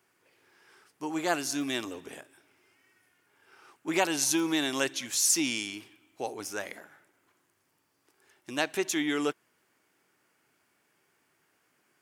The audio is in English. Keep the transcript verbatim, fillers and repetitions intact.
But we got to zoom in a little bit. We got to zoom in and let you see what was there. In that picture you're looking